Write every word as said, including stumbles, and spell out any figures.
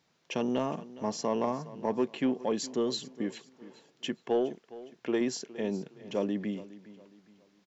Chana Masala Barbecued Oysters with Chipotle Glaze and Jalebi